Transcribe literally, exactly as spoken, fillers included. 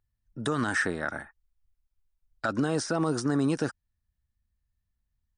До нашей эры. Одна из самых знаменитых